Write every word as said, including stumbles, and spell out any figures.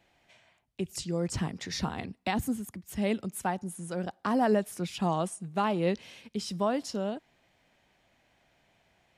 It's your time to shine. Erstens, es gibt Sale und zweitens, es ist eure allerletzte Chance, weil ich wollte